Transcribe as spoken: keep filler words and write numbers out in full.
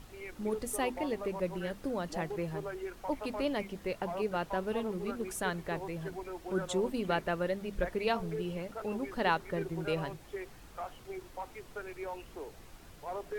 Motorcycle ਅਤੇ ਗੱਡੀਆਂ ਧੂੰਆਂ ਛੱਡਦੇ ਹਨ। ਉਹ ਕਿਤੇ ਨਾ ਕਿਤੇ ਅੱਗੇ ਵਾਤਾਵਰਣ ਨੂੰ ਵੀ ਨੁਕਸਾਨ ਕਰਦੇ ਹਨ। ਉਹ ਜੋ ਵੀ ਵਾਤਾਵਰਣ ਦੀ ਪ੍ਰਕਿਰਿਆ ਹੁੰਦੀ ਹੈ ਉਹਨੂੰ ਖਰਾਬ ਕਰ ਦਿੰਦੇ ਹਨ।